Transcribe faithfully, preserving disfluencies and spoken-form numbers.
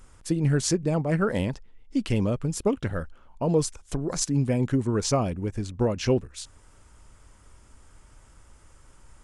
Seeing her sit down by her aunt, he came up and spoke to her, almost thrusting Vancouver aside with his broad shoulders.